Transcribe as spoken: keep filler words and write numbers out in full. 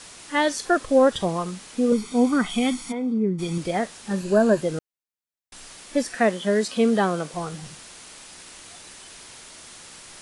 As for poor Tom, he was over head and ears in debt as well as in life. His creditors came down upon him.